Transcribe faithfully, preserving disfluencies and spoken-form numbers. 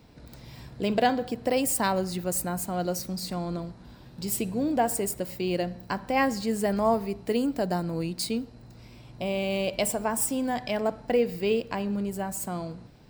Lembrando que três salas de vacinação elas funcionam de segunda a sexta-feira até às dezenove e trinta da noite. É, essa vacina ela prevê a imunização